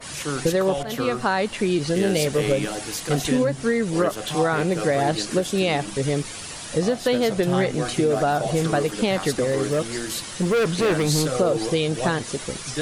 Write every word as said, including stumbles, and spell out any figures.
So there were plenty of high trees in the neighborhood, a, uh, and two or three rooks were on the grass looking after him, as if they had been written to about him by the Canterbury rooks, and were observing him closely in consequence.